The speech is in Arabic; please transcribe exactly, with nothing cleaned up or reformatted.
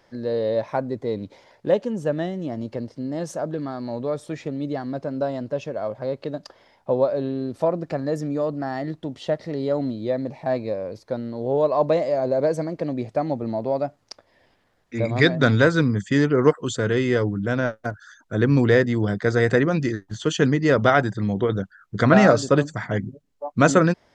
لحد تاني. لكن زمان يعني كانت الناس قبل ما موضوع السوشيال ميديا عامة ده ينتشر او حاجات كده، هو الفرد كان لازم يقعد مع عيلته بشكل يومي يعمل حاجة، إذا كان وهو الآباء الآباء زمان كانوا بيهتموا بالموضوع ده. تمام. جدا لازم في روح أسرية، واللي أنا ألم ولادي وهكذا. هي تقريبا دي السوشيال ميديا بعدت الموضوع ده، وكمان هي بعد أثرت في حاجة. مثلا